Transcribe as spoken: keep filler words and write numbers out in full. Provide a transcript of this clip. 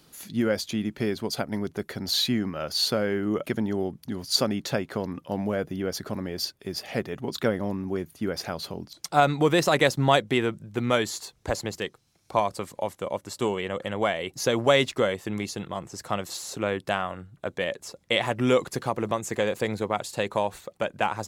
U S G D P is what's happening with the consumer. So given your, your sunny take on, on where the U S economy is, is headed, what's going on with U S households? Um, well, this, I guess, might be the, the most pessimistic part of, of the of the story in a, in a way. So wage growth in recent months has kind of slowed down a bit. It had looked a couple of months ago that things were about to take off, but that has